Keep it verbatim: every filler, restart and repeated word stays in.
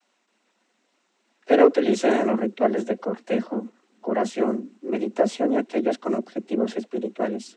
pero utiliza los rituales de cortejo, curación, meditación y aquellos con objetivos espirituales.